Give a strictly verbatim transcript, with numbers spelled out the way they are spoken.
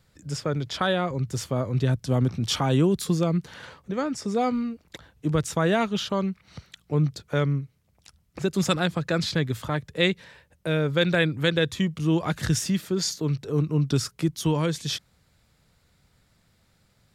das war eine Chaya und das war und die hat, war mit einem Chayo zusammen. Und die waren zusammen über zwei Jahre schon. Und ähm, sie hat uns dann einfach ganz schnell gefragt, ey, äh, wenn, dein, wenn der Typ so aggressiv ist und, und, und es geht so häuslich